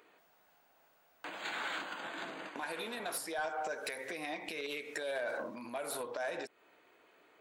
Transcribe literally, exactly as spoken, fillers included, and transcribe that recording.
माहिरीन नफ्सियात कहते हैं कि एक मर्ज होता है